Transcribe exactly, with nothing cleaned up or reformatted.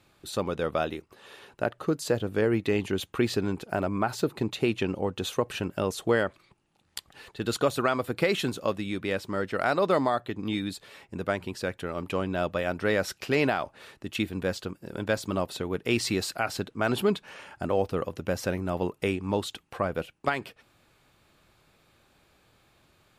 some of their value. That could set a very dangerous precedent and a massive contagion or disruption elsewhere. To discuss the ramifications of the U B S merger and other market news in the banking sector, I'm joined now by Andreas Klenau, the Chief Invest- Investment Officer with Aesius Asset Management and author of the best-selling novel A Most Private Bank.